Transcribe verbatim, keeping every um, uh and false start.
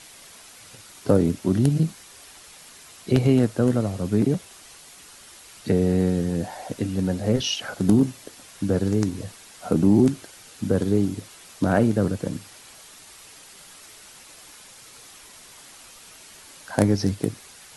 طيب قوليلي، ايه هي الدولة العربية آه، اللي ملهاش حدود برية، حدود برية مع أي دولة تانية؟ حاجة زي كده.